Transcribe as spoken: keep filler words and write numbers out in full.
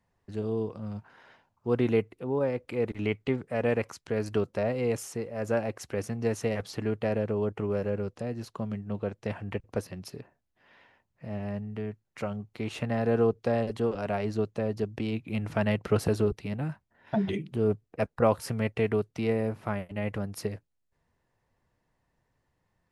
जो अ, वो रिलेट वो एक रिलेटिव एरर एक्सप्रेस्ड होता है एस से एज अ एक्सप्रेशन, जैसे absolute error over true error होता है जिसको हम इंटू करते हैं हंड्रेड परसेंट से। एंड ट्रंकेशन एरर होता है जो अराइज होता है जब भी एक इनफाइनाइट प्रोसेस होती है ना, हाँ जी। जो अप्रोक्सीमेटेड होती है फाइनाइट वन से।